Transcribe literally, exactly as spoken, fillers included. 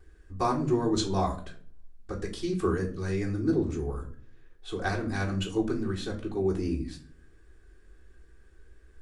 The bottom drawer was locked, but the key for it lay in the middle drawer, so Adam Adams opened the receptacle with ease.